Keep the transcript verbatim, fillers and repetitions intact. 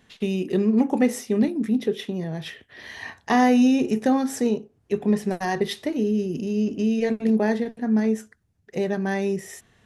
que eu no comecinho, nem vinte eu tinha, eu acho. Aí, então assim, eu comecei na área de T I e, e a linguagem era mais, era mais